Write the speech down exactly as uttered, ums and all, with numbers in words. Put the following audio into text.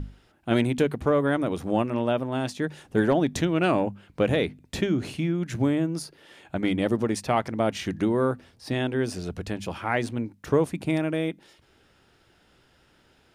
I mean, he took a program that was one and eleven last year. They're only two and oh, but hey, two huge wins. I mean, everybody's talking about Shedeur Sanders as a potential Heisman Trophy candidate.